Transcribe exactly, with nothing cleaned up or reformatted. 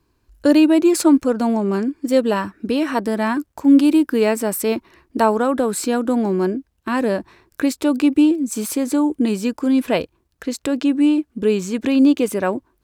ओरैबायदि समफोर दङमोन जेब्ला बे हादोरा खुंगिरि गैयाजासे दावराव दावसिआव दङमोन आरो खृष्टगिबि जिसेजौ नैजिगुनिफ्राय खृष्टगिबि ब्रैजिब्रैनि गेजेराव।